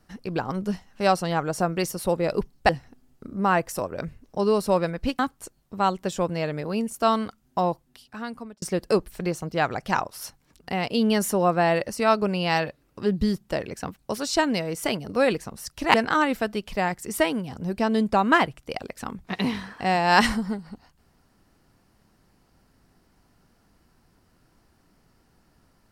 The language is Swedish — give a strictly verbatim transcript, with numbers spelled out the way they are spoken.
ibland. För jag har sån jävla sömnbrist, så sover jag uppe. Mark sover. Och då sov jag med Picknatt. Walter sov nere med Winston. Och han kommer till slut upp, för det är sånt jävla kaos. Eh, ingen sover, så jag går ner och vi byter liksom. Och så känner jag i sängen, då är jag liksom kräks. Den arg för att det kräks i sängen. Hur kan du inte ha märkt det liksom? eh,